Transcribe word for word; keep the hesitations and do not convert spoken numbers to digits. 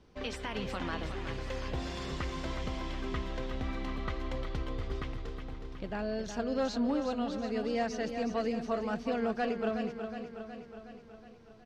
Estar informado. ¿Qué tal? Saludos, muy buenos mediodías. Es tiempo de información local y provincial.